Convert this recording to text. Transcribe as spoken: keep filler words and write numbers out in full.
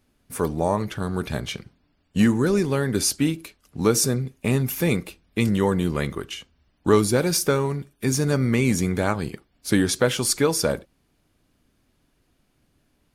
for long-term retention. You really learn to speak, listen, and think in your new language. Rosetta Stone is an amazing value, so your special skill set